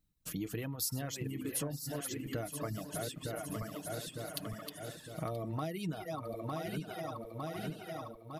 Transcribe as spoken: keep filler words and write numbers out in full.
Ефремов с няшным лицом. Так, понятно. Так, так, понятно. Так, понятно. А, Марина. Марина. Марина.